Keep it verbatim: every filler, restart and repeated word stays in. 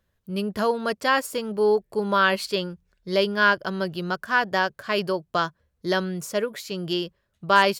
ꯅꯤꯡꯊꯧꯃꯆꯥꯁꯤꯡꯕꯨ ꯀꯨꯃꯥꯔꯁꯤꯡ ꯂꯩꯉꯥꯛ ꯑꯃꯒꯤ ꯃꯈꯥꯗ ꯈꯥꯏꯗꯣꯛꯄ ꯂꯝ ꯁꯔꯨꯛꯁꯤꯡꯒꯤ ꯚꯥꯏꯁ